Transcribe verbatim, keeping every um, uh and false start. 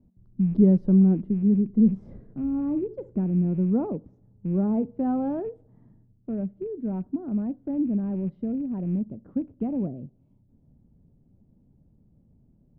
Guess I'm not too good at this. Ah, uh, you just gotta know the ropes. Right, fellas? For a few drachma, my friends and I will show you how to make a quick getaway.